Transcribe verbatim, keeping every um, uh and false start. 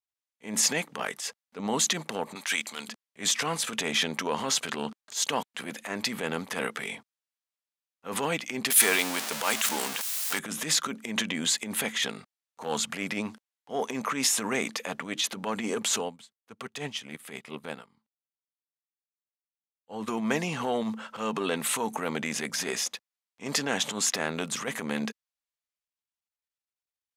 In snake bites, the most important treatment is transportation to a hospital stocked with anti-venom therapy. Avoid interfering with the bite wound because this could introduce infection, cause bleeding, or increase the rate at which the body absorbs the potentially fatal venom. Although many home, herbal and folk remedies exist, international standards recommend